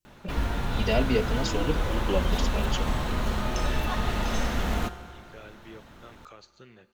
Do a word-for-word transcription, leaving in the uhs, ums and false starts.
İdeal bir yapı nasıl olur? Onu bulabiliriz bence. İdeal bir yapıdan kastın ne?